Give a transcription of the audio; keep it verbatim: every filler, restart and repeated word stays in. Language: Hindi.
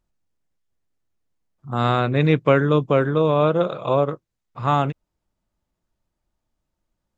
हाँ नहीं नहीं, पढ़ लो पढ़ लो, और और हाँ